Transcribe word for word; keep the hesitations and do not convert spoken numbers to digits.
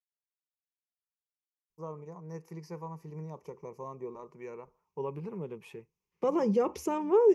Milyon Netflix'e falan filmini yapacaklar falan diyorlardı bir ara. Olabilir mi öyle bir şey? Valla yapsam var